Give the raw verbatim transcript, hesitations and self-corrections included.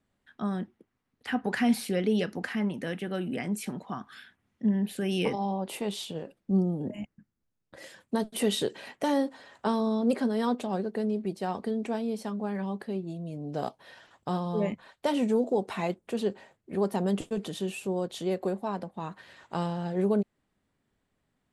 嗯，他不看学历，也不看你的这个语言情况，嗯，所以哦，确实，嗯。对，那确实，但嗯、呃你可能要找一个跟你比较跟专业相关，然后可以移民的，嗯、对，但是如果排就是如果咱们就只是说职业规划的话，呃，如果你